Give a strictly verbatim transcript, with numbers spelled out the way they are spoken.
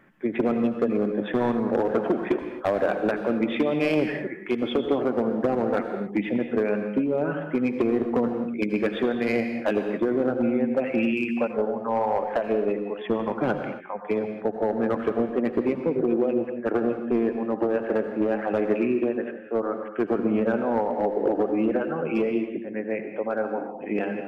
principalmente alimentación o refugio. Ahora, las condiciones que nosotros recomendamos, las condiciones preventivas, tienen que ver con indicaciones al exterior de las viviendas y cuando uno sale de excursión o camping, aunque es un poco menos frecuente en este tiempo, pero igual de repente uno puede hacer actividades al aire libre en el sector precordillerano o, o cordillerano y ahí hay que tener, tomar algunas medidas.